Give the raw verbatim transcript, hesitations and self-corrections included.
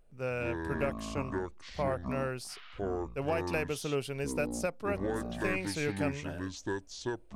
the uh, production, production partners, partners, the white label solution, is that separate thing? So you can. Is that separate?